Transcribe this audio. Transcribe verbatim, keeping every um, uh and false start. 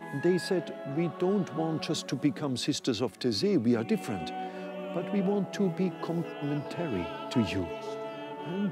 They said, we don't want just to become Sisters of Taizé, we are different, but we want to be complementary to you. And